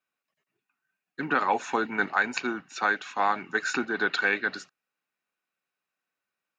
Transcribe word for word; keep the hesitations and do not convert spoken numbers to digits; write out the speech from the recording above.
Im darauffolgenden Einzelzeitfahren wechselte der Träger des